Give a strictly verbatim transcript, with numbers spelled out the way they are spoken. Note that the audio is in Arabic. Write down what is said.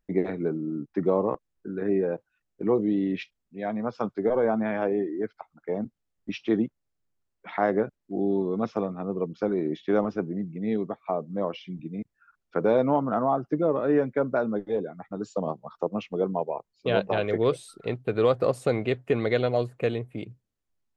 اتجاه للتجاره، اللي هي اللي هو بيش يعني مثلا تجاره، يعني هيفتح مكان يشتري حاجه، ومثلا هنضرب مثال يشتريها مثلا ب مية جنيه ويبيعها ب مية وعشرين جنيه. فده نوع من انواع التجاره ايا كان بقى المجال. يعني احنا لسه ما ما اخترناش مجال مع بعض، بس يعني بنوضح يعني الفكره. بص، انت دلوقتي اصلا جبت المجال اللي انا عاوز اتكلم فيه.